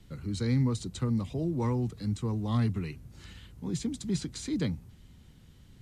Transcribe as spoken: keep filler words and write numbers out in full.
whose aim was to turn the whole world into a library. Well, he seems to be succeeding.